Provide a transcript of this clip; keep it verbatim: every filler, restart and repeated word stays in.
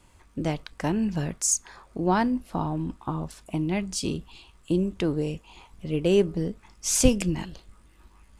that converts one form of energy into a readable signal.